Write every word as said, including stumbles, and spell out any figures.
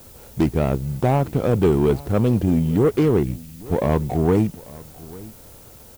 because Doctor Adu is coming to your area for a great